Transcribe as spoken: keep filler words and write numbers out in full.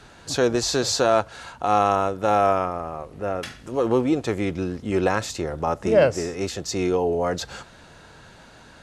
So this is uh, uh, the, the, well, we interviewed you last year about the, yes. the Asian C E O Awards.